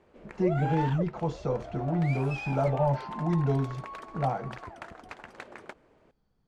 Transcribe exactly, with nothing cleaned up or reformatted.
Intégrer Microsoft Windows sous la branche Windows Live.